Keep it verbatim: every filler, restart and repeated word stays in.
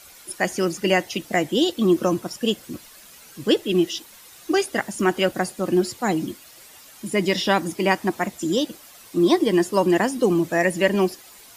скосил взгляд чуть правее и негромко вскрикнул. Выпрямившись, быстро осмотрел просторную спальню. Задержав взгляд на портьере, медленно, словно раздумывая, развернулся